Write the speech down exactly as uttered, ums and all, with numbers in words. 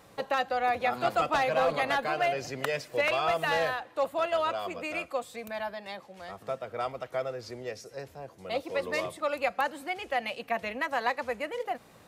Τώρα, γι' αυτό το πάω εγώ, για να δούμε. Ζημιές, θέλουμε τα, το follow-up Φιντηρίκο σήμερα δεν έχουμε. Αυτά τα γράμματα κάνανε ζημιές. Ε, θα έχουμε. Έχει πεσμένη ψυχολογία. Πάντως δεν ήταν. Η Κατερίνα Δαλάκα, παιδιά, δεν ήταν.